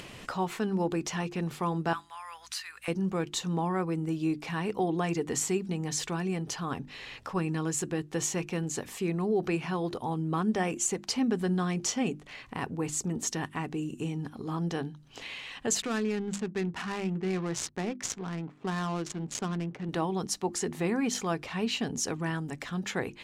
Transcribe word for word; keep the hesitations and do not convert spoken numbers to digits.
Coffin will be taken from Balmoral to Edinburgh tomorrow in the U K or later this evening Australian time. Queen Elizabeth the Second's funeral will be held on Monday, September the nineteenth at Westminster Abbey in London. Australians have been paying their respects, laying flowers and signing condolence books at various locations around the country.